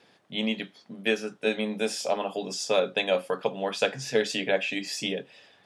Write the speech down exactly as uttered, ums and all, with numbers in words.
you need to visit. I mean, this I'm gonna hold this uh, thing up for a couple more seconds there so you can actually see it.